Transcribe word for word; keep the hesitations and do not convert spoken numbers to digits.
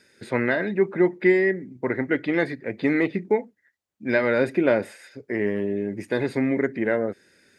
Personal, yo creo que, por ejemplo, aquí en la ci aquí en México, la verdad es que las, eh, distancias son muy retiradas.